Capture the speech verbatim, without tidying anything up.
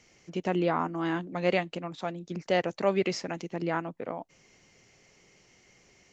italiano, eh, magari anche, non lo so, in Inghilterra trovi il ristorante italiano, però